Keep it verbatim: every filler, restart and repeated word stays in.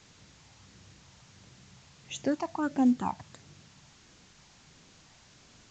что такое контакт